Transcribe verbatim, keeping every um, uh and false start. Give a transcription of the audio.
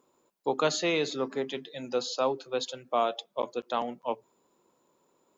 Pocassset is located in the south-western part of the town of